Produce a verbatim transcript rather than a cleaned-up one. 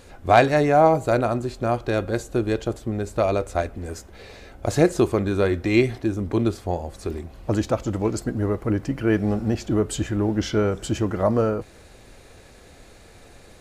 weil er ja seiner Ansicht nach der beste Wirtschaftsminister aller Zeiten ist. Was hältst du von dieser Idee, diesen Bundesfonds aufzulegen? Also ich dachte, du wolltest mit mir über Politik reden und nicht über psychologische Psychogramme.